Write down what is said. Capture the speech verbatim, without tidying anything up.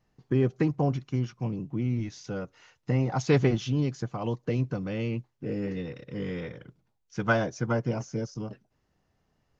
Tem pão de queijo com linguiça, tem a cervejinha que você falou, tem também. É, é, você vai, você vai ter acesso lá.